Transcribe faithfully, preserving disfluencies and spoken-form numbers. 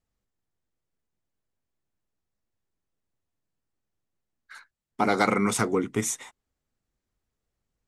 para agarrarnos a golpes.